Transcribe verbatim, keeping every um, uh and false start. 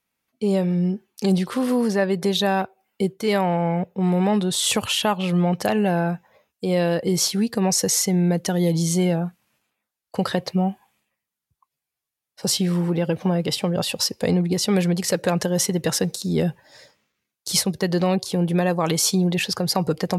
Et, euh, et du coup, vous, vous avez déjà été en, en moment de surcharge mentale euh, et, euh, et si oui, comment ça s'est matérialisé euh, concrètement ? Enfin, si vous voulez répondre à la question, bien sûr, c'est pas une obligation, mais je me dis que ça peut intéresser des personnes qui, euh, qui sont peut-être dedans, qui ont du mal à voir les signes ou des choses comme ça. On peut peut-être en